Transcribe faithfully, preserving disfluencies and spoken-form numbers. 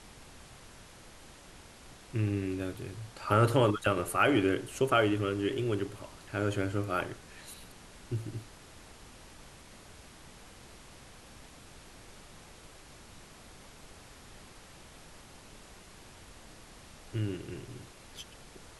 嗯，了解。好像通常都这样的，法语的说法语的地方，就是英文就不好，他都喜欢说法语。嗯嗯嗯。